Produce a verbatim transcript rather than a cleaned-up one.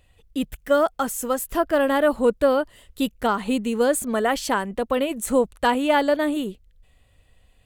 इतकं अस्वस्थ करणारं होतं की काही दिवस मला शांतपणे झोपताही आलं नाही.